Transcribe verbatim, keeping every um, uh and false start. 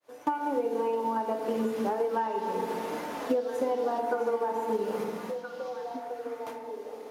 Sale de nuevo a la pista de baile y observa todo vacío.